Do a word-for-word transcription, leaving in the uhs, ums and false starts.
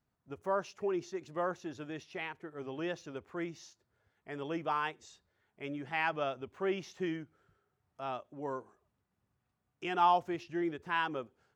The first twenty-six verses of this chapter are the list of the priests and the Levites, and you have uh, the priests who uh, were in office during the time of